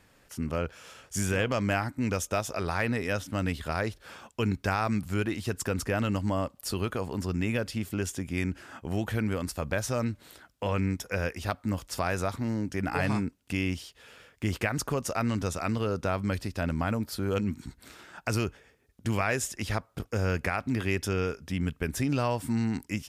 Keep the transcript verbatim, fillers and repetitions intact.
weil sie selber merken, dass das alleine erstmal nicht reicht. Und da würde ich jetzt ganz gerne nochmal zurück auf unsere Negativliste gehen. Wo können wir uns verbessern? Und äh, ich habe noch zwei Sachen. Den Oha. einen gehe ich, gehe ich ganz kurz an und das andere, da möchte ich deine Meinung zu hören. Also du weißt, ich habe äh, Gartengeräte, die mit Benzin laufen. Ich